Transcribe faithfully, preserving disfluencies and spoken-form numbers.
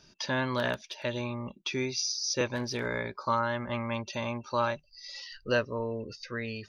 Turn left heading two seven zero, climb and maintain flight level three